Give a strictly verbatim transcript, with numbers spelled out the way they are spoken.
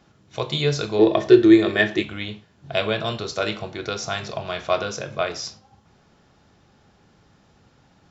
Forty years ago, after doing a math degree, I went on to study computer science on my father's advice.